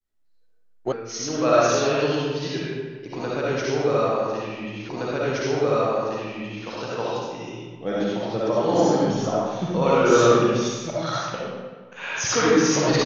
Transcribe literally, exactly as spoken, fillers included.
Ouais. Sinon, bah, si on est dans une ville et qu'on n'a pas de logement, bah, on fait du, du- qu'on n'a pas de logement, bah, on fait du, du porte-à-porte. Et, Ouais, du et porte-à-porte, vraiment, c'est euh, ça. oh là C'est là, le bizarre. c'est quoi le, c'est-